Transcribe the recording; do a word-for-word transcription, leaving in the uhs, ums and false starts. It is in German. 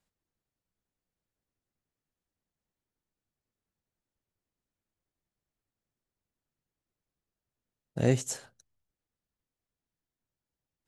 Echt?